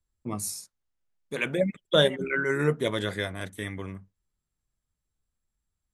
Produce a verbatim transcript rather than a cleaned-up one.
Olmaz. Böyle ben buradayım böyle lölölöp yapacak yani erkeğin burnu.